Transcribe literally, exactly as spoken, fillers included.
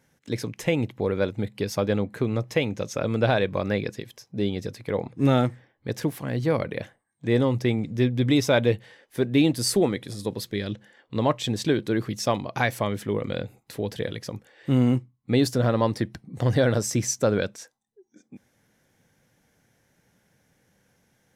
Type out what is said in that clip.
liksom tänkt på det väldigt mycket så hade jag nog kunnat tänkt att så här, men det här är bara negativt. Det är inget jag tycker om. Nej. Men jag tror fan jag gör det. Det är någonting, det, det blir så här, det, för det är ju inte så mycket som står på spel. Och när matchen är slut då är det skitsamma. Nej fan vi förlorar med två tre liksom. Mm. Men just den här när man typ, man gör den här sista, du vet.